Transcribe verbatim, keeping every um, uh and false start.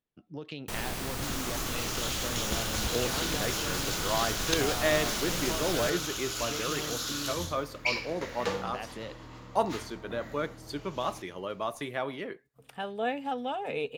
looking at what he did yesterday for a starting eleven. Awesome nature of the drive too, uh, and with me as always is my very awesome co-host on all the podcasts. That's it. On the Super Network, Super Marcy. Hello, Marcy. How are you? Hello, hello.